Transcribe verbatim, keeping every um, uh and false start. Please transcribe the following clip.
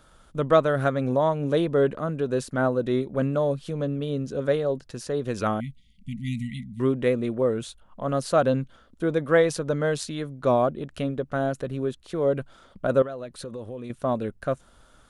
The brother having long labored under this malady, when no human means availed to save his eye, but rather it grew daily worse, on a sudden, through the grace of the mercy of God, it came to pass that he was cured by the relics of the Holy Father Cuthbert.